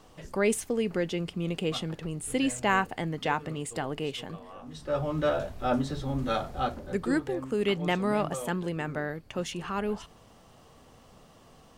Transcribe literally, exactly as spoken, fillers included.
gracefully bridging communication between city staff and the Japanese delegation. Mister Honda, uh, Missus Honda, uh, the group included Nemuro Assembly member Toshiharu